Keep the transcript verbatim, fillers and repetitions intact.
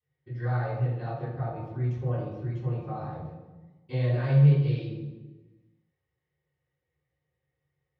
drive, hit it out there probably three twenty, three twenty-five, and I hit a